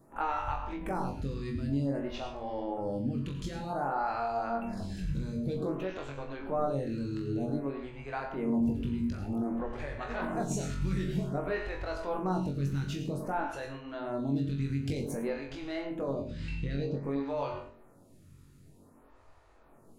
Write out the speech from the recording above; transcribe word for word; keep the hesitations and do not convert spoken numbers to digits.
ha applicato in maniera diciamo molto chiara eh, quel concetto secondo il quale l'arrivo degli immigrati è un'opportunità, non è un problema. Voi avete trasformato questa circostanza in un momento di ricchezza, di arricchimento, e avete coinvolto